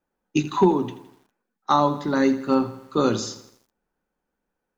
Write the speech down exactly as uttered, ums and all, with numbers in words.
echoed out like a curse.